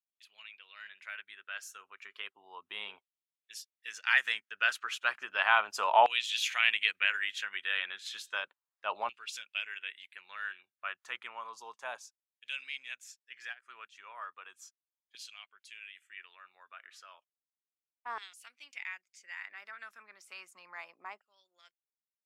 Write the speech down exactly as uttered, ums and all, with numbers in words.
wanting to learn and try to be the best of what you're capable of being is, is I think, the best perspective to have. And so always just trying to get better each and every day. And it's just that, that one percent better that you can learn by taking one of those little tests. It doesn't mean that's exactly what you are, but it's just an opportunity for you to learn more about yourself. Um, something to add to that, and I don't know if I'm going to say his name right. Michael Love.